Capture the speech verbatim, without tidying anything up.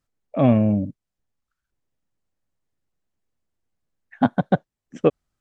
うん。そう。